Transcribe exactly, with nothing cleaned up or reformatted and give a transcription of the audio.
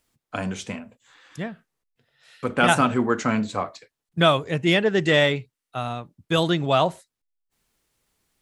I understand. Yeah. But that's yeah. not who we're trying to talk to. No, at the end of the day, uh, building wealth